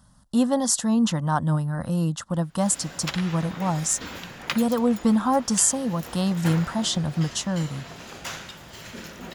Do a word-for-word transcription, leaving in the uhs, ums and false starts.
Even a stranger not knowing her age would have guessed it to be what it was, yet it would have been hard to say what gave the impression of maturity.